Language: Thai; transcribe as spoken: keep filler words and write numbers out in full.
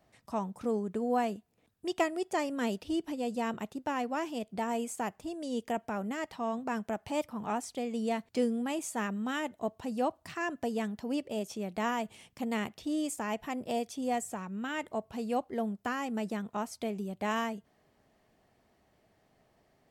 ของครูด้วยมีการวิจัยใหม่ที่พยายามอธิบายว่าเหตุใดสัตว์ที่มีกระเป๋าหน้าท้องบางประเภทของออสเตรเลียจึงไม่สามารถอพยพข้ามไปยังทวีปเอเชียได้ขณะที่สายพันธุ์เอเชียสามารถอพยพลงใต้มายังออสเตรเลียได้